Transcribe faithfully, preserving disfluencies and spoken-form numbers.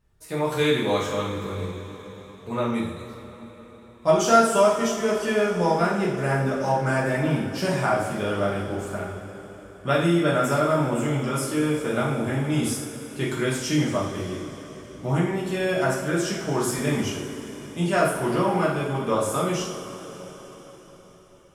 که ما خیلی باهاش حال می‌کنیم، اونم می‌دونید. حالا شاید سوال پیش بیاد که واقعا یه برند آب معدنی چه حرفی داره برای گفتن، ولی به نظر من موضوع اینجاست که فعلا مهم نیست که کرس چی میخواد بگه. مهم اینه که از کرس چی پرسیده میشه، این که از کجا اومده و داستانش